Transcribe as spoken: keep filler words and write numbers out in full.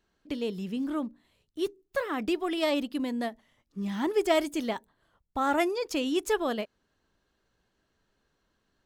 വീട്ടിലെ living room ഇത്ര അടിപൊളിയായിരിക്കുമെന്ന് ഞാൻ വിചാരിച്ചില്ല. പറഞ്ഞു ചെയ്യിച്ച പോലെ.